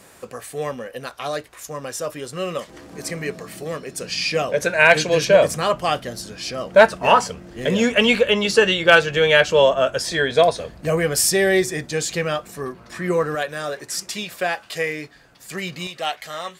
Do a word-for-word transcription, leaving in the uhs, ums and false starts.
the performer, and I, I like to perform myself. He goes, no, no, no, it's gonna be a perform. It's a show. It's an actual There's, show. It's not a podcast. It's a show. That's yeah. awesome. Yeah, and yeah. you and you and you said that you guys are doing actual uh, a series also. Yeah, we have a series. It just came out for pre-order right now. It's T Fat K three D dot com.